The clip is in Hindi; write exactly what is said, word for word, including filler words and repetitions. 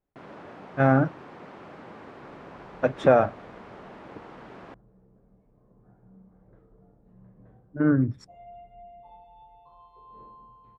हाँ। अच्छा। हम्म।